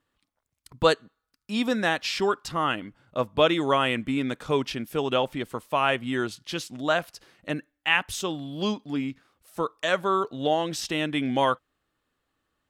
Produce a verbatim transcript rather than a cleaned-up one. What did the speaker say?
But even that short time of Buddy Ryan being the coach in Philadelphia for five years just left an absolutely forever long-standing mark